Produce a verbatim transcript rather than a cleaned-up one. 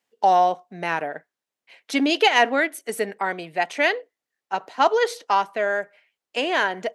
all matter. Jamaica Edwards is an Army veteran, a published author, and